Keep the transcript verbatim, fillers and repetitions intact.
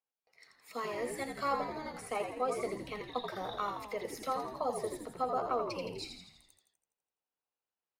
Fires and carbon monoxide poisoning can occur after a storm causes a power outage.